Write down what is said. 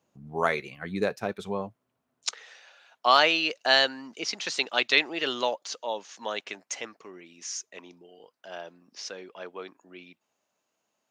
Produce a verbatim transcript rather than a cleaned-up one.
writing. Are you that type as well? I um it's interesting. I don't read a lot of my contemporaries anymore. Um so I won't read